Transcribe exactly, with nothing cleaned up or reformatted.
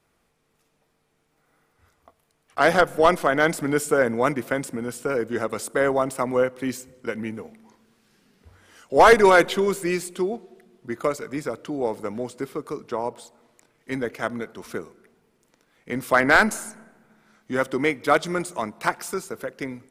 I have one finance minister and one defense minister. If you have a spare one somewhere, please let me know. Why do I choose these two? Because these are two of the most difficult jobs in the cabinet to fill. In finance, you have to make judgments on taxes affecting